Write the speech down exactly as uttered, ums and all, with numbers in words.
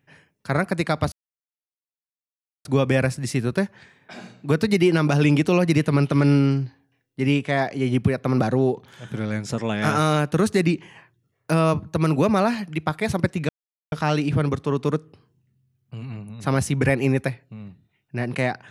Karena ketika pas gue beres di situ teh, gue tuh jadi nambah link gitu loh, jadi teman-teman, jadi kayak ya jadi punya teman baru. Freelancer lah ya. Uh, terus jadi uh, teman gue malah dipakai sampai tiga kali event berturut-turut mm-hmm. sama si brand ini teh. Mm. Dan kayak